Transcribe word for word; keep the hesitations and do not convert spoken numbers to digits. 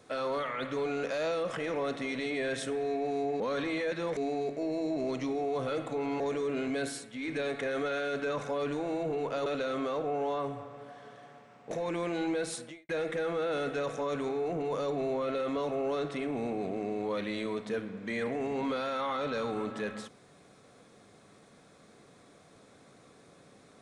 أوعد الآخرة ليسوء وليدخلوا وجوهكم أولو المسجد كما دخلوه أول مرة ادخلوا المسجد كما دخلوه أول مرة وليتبروا ما علوا تتبيرا.